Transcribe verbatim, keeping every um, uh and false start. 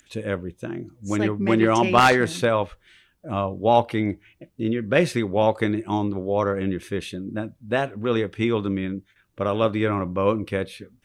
to everything. It's when like you're meditation. When you're all by yourself, uh, walking, and you're basically walking on the water and you're fishing. That that really appealed to me. And but I love to get on a boat and catch